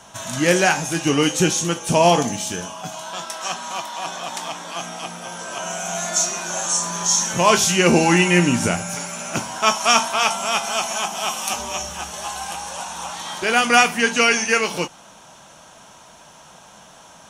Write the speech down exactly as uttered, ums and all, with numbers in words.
یه لحظه جلوی چشم تار میشه. کاش یه هویی نمیزد. دلم رفت یه جای دیگه به خود.